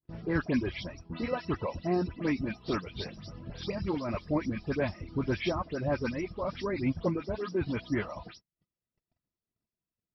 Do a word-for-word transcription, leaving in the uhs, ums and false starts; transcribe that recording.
air conditioning, electrical, and maintenance services. Schedule an appointment today with a shop that has an A plus rating from the Better Business Bureau.